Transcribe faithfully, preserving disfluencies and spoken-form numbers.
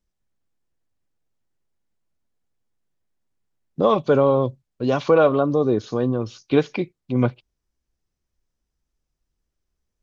No, pero ya fuera hablando de sueños, ¿crees que,